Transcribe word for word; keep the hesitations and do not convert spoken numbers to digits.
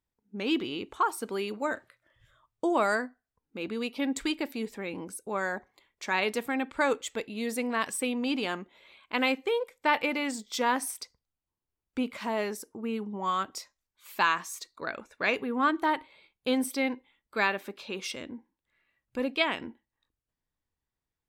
maybe, possibly work. Or maybe we can tweak a few things or try a different approach, but using that same medium. And I think that it is just because we want fast growth, right? We want that instant gratification. But again,